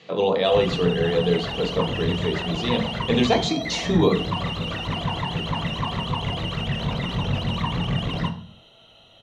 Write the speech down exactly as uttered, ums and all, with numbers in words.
A little alley sort of area, there's a place called the Graveface Museum, and there's actually two of them.